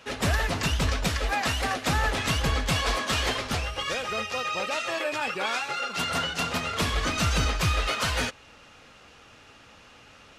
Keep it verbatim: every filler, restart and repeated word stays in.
गणपत बजाते रहना यार।